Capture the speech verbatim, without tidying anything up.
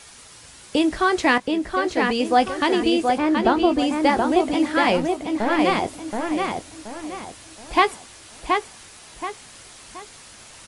In contrast, in contrast, bees like honeybees like and bumblebees and that live in hives live in hives or nests. Pest, pest, pest.